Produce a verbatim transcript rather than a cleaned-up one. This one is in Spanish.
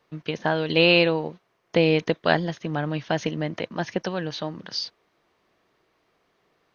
empieza a doler o te, te puedas lastimar muy fácilmente, más que todo los hombros.